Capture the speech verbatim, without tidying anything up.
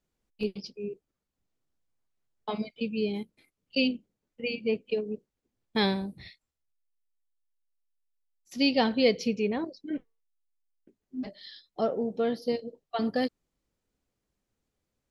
जी, comedy भी है। Three, three देखी होगी। हाँ, थ्री काफी अच्छी थी ना उसमें। और ऊपर से वो पंकज।